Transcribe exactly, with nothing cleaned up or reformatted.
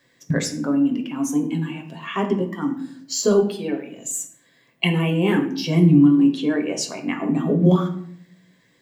person going into counseling, and I have had to become so curious. And I am genuinely curious right now. Now, what?